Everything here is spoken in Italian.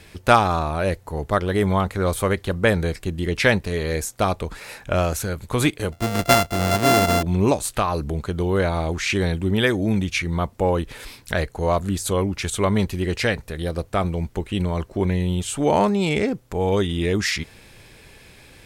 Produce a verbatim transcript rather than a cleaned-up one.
In realtà, ecco, parleremo anche della sua vecchia band, perché di recente è stato uh, così uh, pubblicato un, un Lost Album che doveva uscire nel duemilaundici, ma poi ecco ha visto la luce solamente di recente, riadattando un pochino alcuni suoni, e poi è uscito